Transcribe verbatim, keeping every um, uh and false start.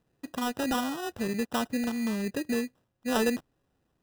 Đi coi cái đó thì đi coi phim năm mười tiếp đi. Rồi Linh